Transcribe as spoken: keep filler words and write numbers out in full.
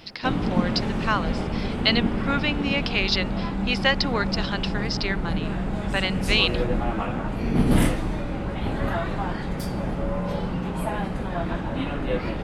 come forward to the palace, and improving the occasion, he set to work to hunt for his dear money, but in vain.